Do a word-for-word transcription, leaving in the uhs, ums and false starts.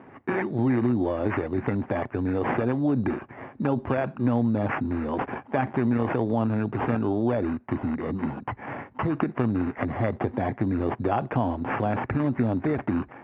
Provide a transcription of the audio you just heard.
It really was everything Factor Meals said it would be. No prep, no mess meals. Factor Meals are one hundred percent ready to heat and eat. Take it from me and head to factor meals dot com slash Pantheon fifty